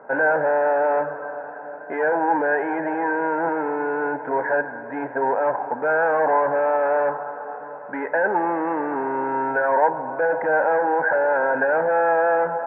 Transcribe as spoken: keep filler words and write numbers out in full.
لها يومئذ تحدث أخبارها بأن ربك أوحى لها